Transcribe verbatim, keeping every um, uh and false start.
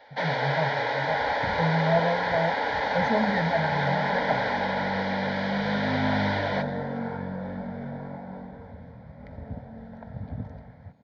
โอ้โฮแล้วแบบแล้วแบบเออแล้วแล้วแล้วแล้วช่วงเย็นอะไรอย่างเงี้ยได้กลับ